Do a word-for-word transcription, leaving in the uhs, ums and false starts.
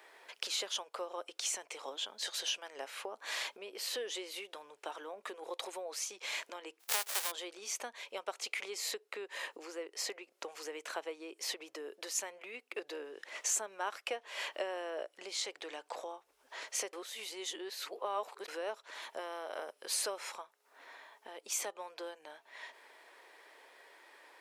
qui cherchent encore et qui s'interrogent hein, sur ce chemin de la foi. Mais ce Jésus dont nous parlons, que nous retrouvons aussi dans les quatre évangélistes, et en particulier ce que vous avez, celui dont vous avez travaillé, celui de, de Saint Luc, de Saint Marc, euh, l'échec de la croix, cet au sujet je sois ouvert, euh, s'offre, euh, il s'abandonne.